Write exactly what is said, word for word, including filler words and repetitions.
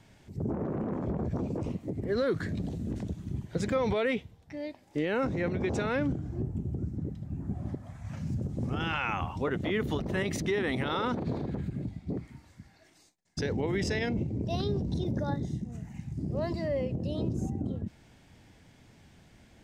Hey Luke, how's it going, buddy? Good. Yeah? You having a good time? Mm-hmm. Wow, what a beautiful Thanksgiving, huh? What were we saying? Thank you, God, for wonderful Thanksgiving.